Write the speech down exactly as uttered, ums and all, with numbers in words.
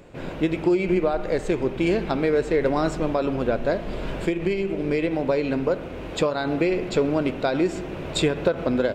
यदि कोई भी बात ऐसे होती है, हमें वैसे एडवांस में मालूम हो जाता है, फिर भी वो मेरे मोबाइल नंबर चौरानवे चौवन इकतालीस छिहत्तर पंद्रह